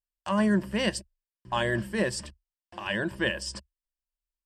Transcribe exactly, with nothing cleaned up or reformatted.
Iron Fist, Iron Fist, Iron Fist.